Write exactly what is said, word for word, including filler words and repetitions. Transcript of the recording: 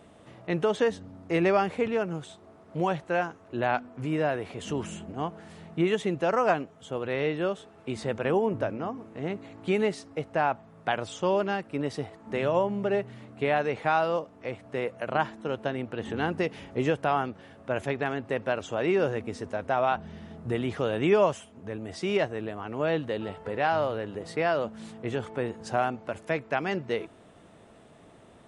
Entonces, el Evangelio nos muestra la vida de Jesús, ¿no? Y ellos se interrogan sobre ellos y se preguntan, ¿no? ¿Eh? ¿Quién es esta persona? ¿Quién es este hombre que ha dejado este rastro tan impresionante? Ellos estaban perfectamente persuadidos de que se trataba del Hijo de Dios, del Mesías, del Emanuel, del esperado, del deseado. Ellos pensaban perfectamente